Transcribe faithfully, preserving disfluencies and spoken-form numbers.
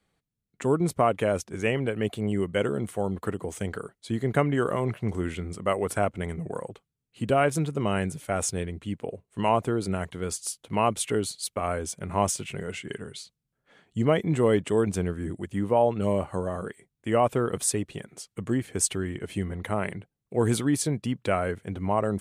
Jordan's podcast is aimed at making you a better informed critical thinker, so you can come to your own conclusions about what's happening in the world. He dives into the minds of fascinating people, from authors and activists to mobsters, spies, and hostage negotiators. You might enjoy Jordan's interview with Yuval Noah Harari, the author of Sapiens, A Brief History of Humankind, or his recent deep dive into modern